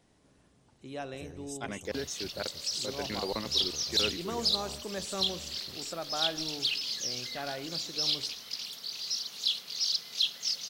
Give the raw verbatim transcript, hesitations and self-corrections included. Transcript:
E além do... Irmãos, nós começamos o trabalho em Caraí, nós chegamos